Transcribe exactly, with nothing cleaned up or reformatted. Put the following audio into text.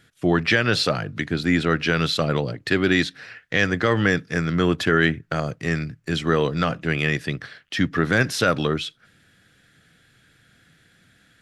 for genocide, because these are genocidal activities, and the government and the military uh, in Israel are not doing anything to prevent settlers